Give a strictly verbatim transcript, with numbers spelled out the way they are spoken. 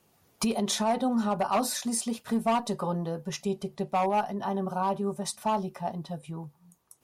Die Entscheidung habe ausschließlich private Gründe, bestätigte Bauer in einem Radio Westfalica-Interview.